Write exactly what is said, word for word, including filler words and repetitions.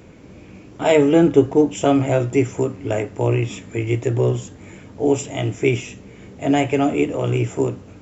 I have learnt to cook some healthy food like porridge vegetables oats and fish and I cannot eat oily food